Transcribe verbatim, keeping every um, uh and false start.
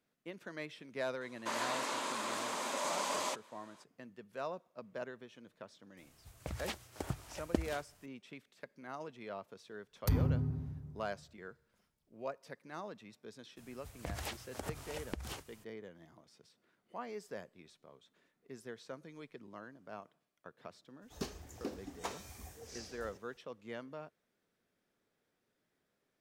information gathering and analysis and process performance and develop a better vision of customer needs. Okay? Somebody asked the Chief Technology Officer of Toyota last year what technologies business should be looking at. He said big data, big data analysis. Why is that, do you suppose? Is there something we could learn about our customers from big data? Is there a virtual Gemba